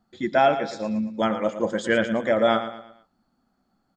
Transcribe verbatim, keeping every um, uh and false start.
digital, que son, bueno, las profesiones, ¿no? Que ahora